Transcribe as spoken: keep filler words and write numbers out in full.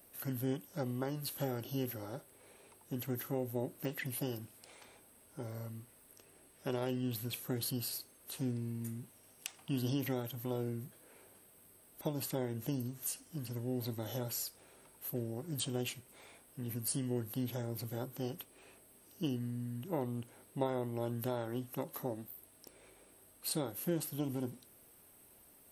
convert a mains powered hairdryer into a twelve volt battery fan. Um, and I use this process to use a hairdryer to blow polystyrene beads into the walls of my house for insulation. And you can see more details about that in on my online diary dot com. So, first a little bit of